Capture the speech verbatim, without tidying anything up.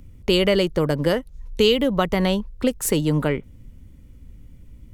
தேடலைத் தொடங்க தேடு பட்டனை கிளிக் செய்யுங்கள்.